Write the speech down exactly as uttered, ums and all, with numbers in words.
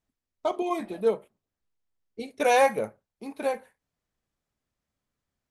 Tá bom, entendeu? Entrega, entrega.